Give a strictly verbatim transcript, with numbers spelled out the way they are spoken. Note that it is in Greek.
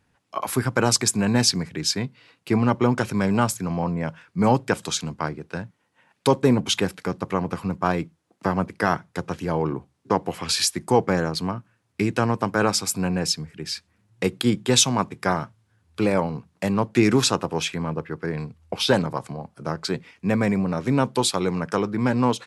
αφού είχα περάσει και στην ενέσιμη χρήση και ήμουν πλέον καθημερινά στην Ομόνοια με ό,τι αυτό συνεπάγεται, τότε είναι που σκέφτηκα ότι τα πράγματα έχουν πάει πραγματικά κατά διαόλου. Το αποφασιστικό πέρασμα ήταν όταν πέρασα στην ενέσιμη χρήση. Εκεί και σωματικά πλέον, ενώ τηρούσα τα προσχήματα πιο πριν, ως ένα βαθμό, εντάξει. Ναι, μεν ήμουν αδύνατος, αλλά ήμουν καλοντημένος,